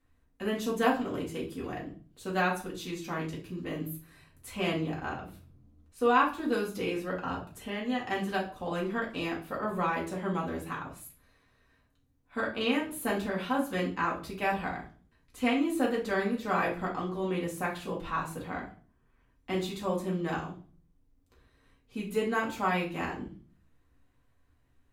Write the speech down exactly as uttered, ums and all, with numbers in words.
and then she'll definitely take you in. So that's what she's trying to convince Tanya of. So after those days were up, Tanya ended up calling her aunt for a ride to her mother's house. Her aunt sent her husband out to get her. Tanya said that during the drive, her uncle made a sexual pass at her, and she told him no. He did not try again.